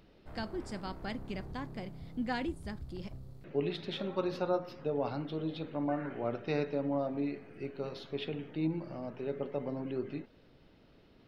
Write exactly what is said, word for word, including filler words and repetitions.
कबूल जवाब पर गिरफ्तार कर गाडी जप्त की है। पोलीस स्टेशन परिसरात सध्या वाहन चोरीचे प्रमाण वाढते आहे, त्यामुळे आम्ही एक स्पेशल टीम त्याच्याकरता बनवली होती।